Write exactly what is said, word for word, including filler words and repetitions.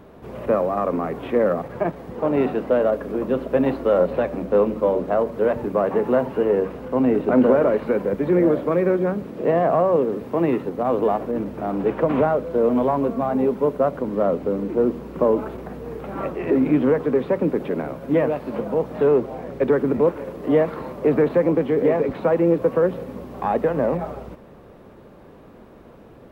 Fell out of my chair. Funny you should say that, because we just finished the second film called Help, directed by Dick Lester here. Funny you should I'm say glad I said that. Did you think it was funny, though, John? Yeah, oh, it was funny you should say. I was laughing. And it comes out soon, along with my new book. That comes out soon, too, folks. Uh, you directed their second picture now? Yes. Directed the book, too. Uh, directed the book? Yes. Is their second picture yes. as exciting as the first? I don't know.